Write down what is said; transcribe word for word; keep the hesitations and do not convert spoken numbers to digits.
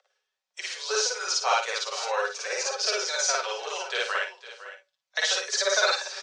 If you've listened to this podcast before, today's episode is going to sound a little different. Actually, it's going to sound